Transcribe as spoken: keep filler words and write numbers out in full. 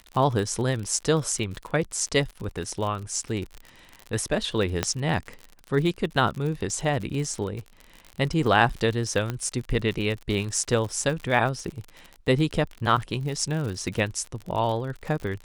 All his limbs still seemed quite stiff with his long sleep, especially his neck, for he could not move his head easily, and he laughed at his own stupidity at being still so drowsy that he kept knocking his nose against the wall or cupboard